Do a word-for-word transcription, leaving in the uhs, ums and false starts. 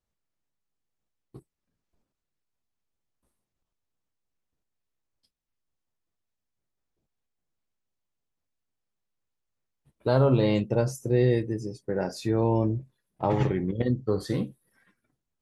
Claro, le entra estrés, desesperación, aburrimiento, ¿sí?